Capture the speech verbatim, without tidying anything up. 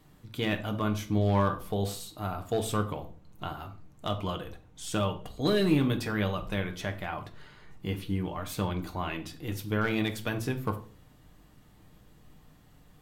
get a bunch more full uh, full circle uh, uploaded. So plenty of material up there to check out if you are so inclined. It's very inexpensive for